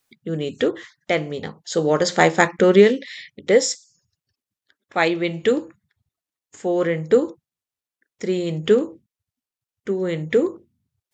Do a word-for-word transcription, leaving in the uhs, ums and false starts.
You need to tell me now. So what is five factorial? It is five into four into three into two into